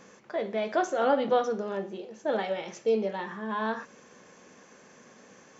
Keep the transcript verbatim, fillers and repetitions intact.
quite bad cause a lot of people also don't know what is it so like when I explain they like !huh!